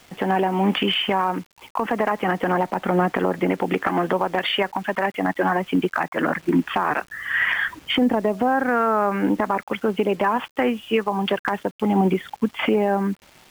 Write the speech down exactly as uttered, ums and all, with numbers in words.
Naționale a Muncii și a Confederației Naționale a Patronatelor din Republica Moldova, dar și a Confederației Naționale a Sindicatelor din țară. Și, într-adevăr, pe parcursul zilei de astăzi vom încerca să punem în discuție